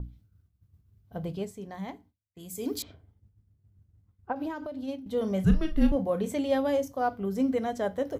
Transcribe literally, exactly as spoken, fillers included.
अब देखिए सीना है तीस इंच। अब यहाँ पर ये जो मेजरमेंट है वो बॉडी से लिया हुआ है, इसको आप लूजिंग देना चाहते हैं तो